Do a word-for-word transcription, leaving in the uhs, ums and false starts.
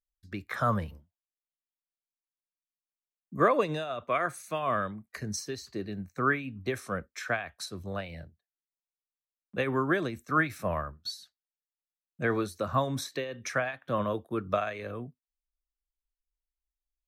becoming. Growing up, our farm consisted in three different tracts of land. They were really three farms. There was the homestead tract on Oakwood Bayou.